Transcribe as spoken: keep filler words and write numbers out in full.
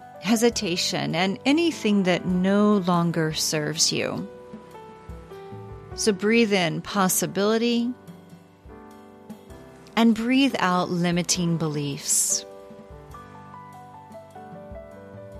hesitation, and anything that no longer serves you. So breathe in possibility and breathe out limiting beliefs.